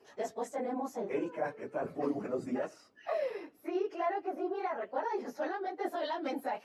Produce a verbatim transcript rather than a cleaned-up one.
Después tenemos el... Erika, ¿qué tal? Muy buenos días. Sí, claro que sí. Mira, recuerda, yo solamente soy la mensajera.